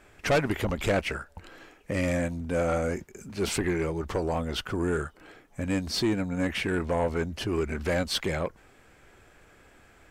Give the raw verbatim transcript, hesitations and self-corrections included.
tried to become a catcher, and uh, just figured it would prolong his career. And then seeing him the next year evolve into an advanced scout,